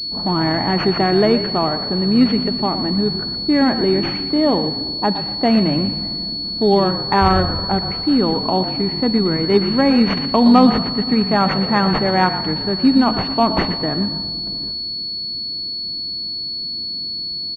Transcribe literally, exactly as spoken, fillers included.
choir, as is our lay clerks and the music department, who currently are still abstaining for our appeal all through February. They've raised almost the three thousand pounds thereafter, so if you've not sponsored them,